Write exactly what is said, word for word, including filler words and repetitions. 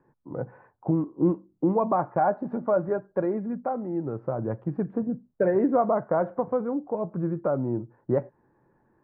Com um, um abacate você fazia três vitaminas, sabe? Aqui você precisa de três abacates para fazer um copo de vitamina. E é